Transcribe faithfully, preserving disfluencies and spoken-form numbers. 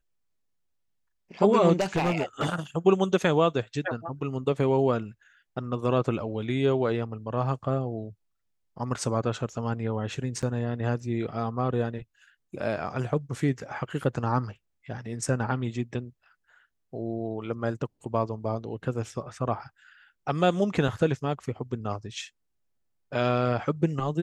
الحب هو المندفع كمان يعني. حب المندفع واضح جدا. حب المندفع وهو ال- النظرات الأولية وأيام المراهقة وعمر سبعة عشر ثمانية وعشرين سنة، يعني هذه أعمار يعني آه، الحب فيه حقيقة عمي، يعني إنسان عمي جدا، ولما يلتقوا بعضهم بعض وكذا ص- صراحة. أما ممكن أختلف معك في حب الناضج. آه، حب الناضج